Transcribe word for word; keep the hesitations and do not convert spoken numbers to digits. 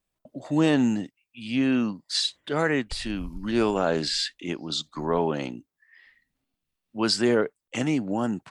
when you started to realize it was growing, was there any one